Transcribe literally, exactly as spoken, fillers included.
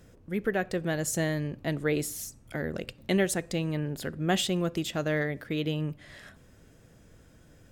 reproductive medicine and race are like intersecting and sort of meshing with each other and creating